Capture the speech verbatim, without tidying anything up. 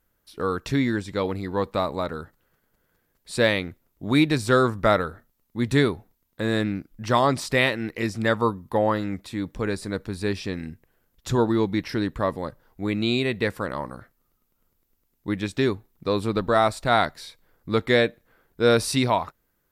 or two years ago when he wrote that letter saying, we deserve better. We do. And then John Stanton is never going to put us in a position to where we will be truly prevalent. We need a different owner. We just do. Those are the brass tacks. Look at the Seahawks.